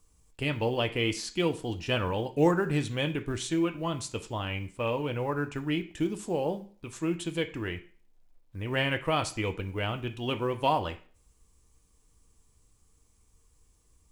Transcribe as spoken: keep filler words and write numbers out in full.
Campbell, like a skillful general, ordered his men to pursue at once the flying foe in order to reap to the full the fruits of victory, and they ran across the open ground to deliver a volley.